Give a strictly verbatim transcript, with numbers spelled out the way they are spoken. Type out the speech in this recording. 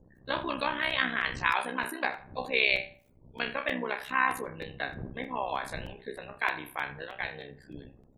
แล้วคุณก็ให้อาหารเช้าฉันมาซึ่งแบบโอเคมันก็เป็นมูลค่าส่วนหนึ่งแต่ไม่พอฉันคือฉันต้องการรีฟันฉันต้องการเงินคืน